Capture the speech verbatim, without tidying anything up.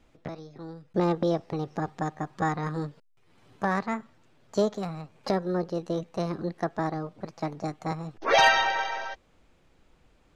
परी हूँ, मैं भी अपने पापा का पारा हूँ। पारा? ये क्या है? जब मुझे देखते हैं उनका पारा ऊपर चढ़ जाता है।